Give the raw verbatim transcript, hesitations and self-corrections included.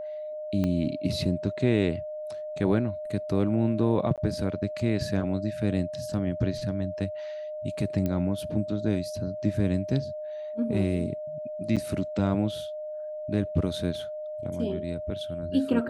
Y, y siento que, que, bueno, que todo el mundo, a pesar de que seamos diferentes también precisamente y que tengamos puntos de vista diferentes, Ujú. eh, disfrutamos del proceso. La Sí. mayoría de personas Y creo